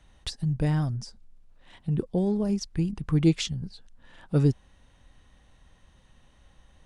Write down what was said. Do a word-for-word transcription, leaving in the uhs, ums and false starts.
and bounds, and always beat the predictions of a